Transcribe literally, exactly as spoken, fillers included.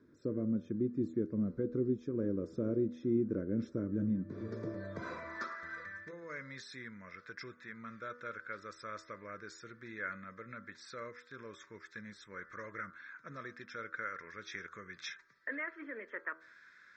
Sa vama će biti Svjetlana Petrović, Lejla Sarić i Dragan Štavljanin. U ovoj emisiji možete čuti mandatarka za sastav vlade Srbije Ana Brnabić saopštila u Skupštini svoj program, analitičarka Ruža Ćirković. Ne sviđa mi se to.